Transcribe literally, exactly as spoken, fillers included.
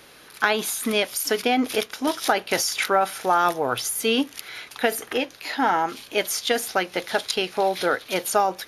I snipped. So then it looked like a straw flower, see? Because it come, it's just like the cupcake holder. It's all